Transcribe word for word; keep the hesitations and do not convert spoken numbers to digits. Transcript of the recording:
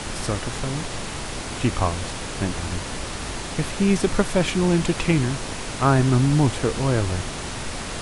Sort of fellow? She paused, then added, If he's a professional entertainer, I'm a motor oiler.